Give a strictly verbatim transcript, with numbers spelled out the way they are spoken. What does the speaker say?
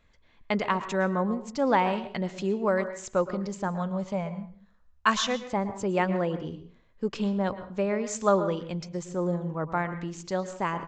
And after a moment's delay and a few words spoken to someone within, ushered thence a young lady, who came out very slowly into the saloon where Barnaby still sat